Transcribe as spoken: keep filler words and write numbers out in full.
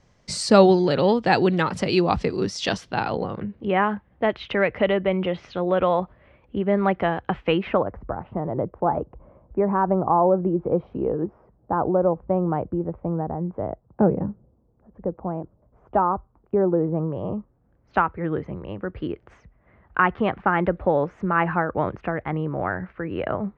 so little that would not set you off. It was just that alone. Yeah, that's true. It could have been just a little, even like a, a facial expression. And it's like, if you're having all of these issues, that little thing might be the thing that ends it. Oh, yeah. That's a good point. Stop, you're losing me. Stop, you're losing me. Repeats. I can't find a pulse. My heart won't start anymore for you.